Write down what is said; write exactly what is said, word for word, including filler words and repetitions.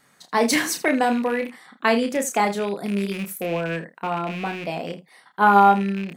I just remembered I need to schedule a meeting for uh, Monday. Um,